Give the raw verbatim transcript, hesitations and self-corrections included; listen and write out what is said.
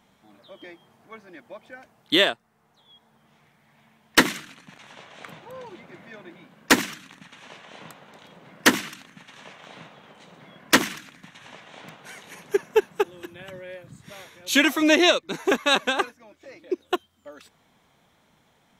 Okay, what is in there, buckshot? Yeah. Ooh, you can feel the heat. A little narrow ass stock. Shoot it from the hip. What it's gonna take. Burst.